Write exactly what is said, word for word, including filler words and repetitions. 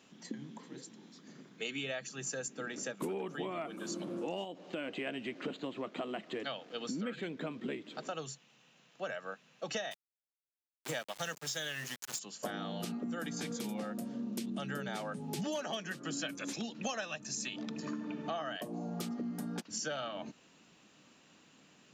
Two crystals. Maybe it actually says thirty-seven. Good work. All thirty energy crystals were collected. No, it was thirty. Mission complete. I thought it was... Whatever. Okay. We have one hundred percent energy crystals found. thirty-six ore. Under an hour. one hundred percent. That's what I like to see. All right. So...